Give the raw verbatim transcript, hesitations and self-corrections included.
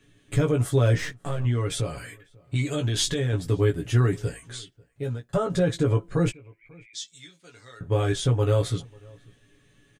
Kevin Flesh on your side. He understands the way the jury thinks. In the context of a personal case, you've been hurt by someone else's.